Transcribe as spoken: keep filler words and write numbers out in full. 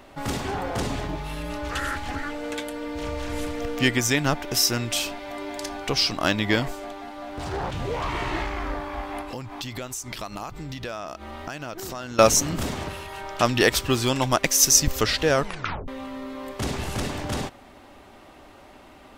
Wie ihr gesehen habt, es sind doch schon einige. Und die ganzen Granaten, die der eine hat fallen lassen, haben die Explosion nochmal exzessiv verstärkt.